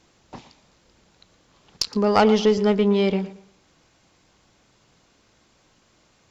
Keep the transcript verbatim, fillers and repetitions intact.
Была ли жизнь на Венере?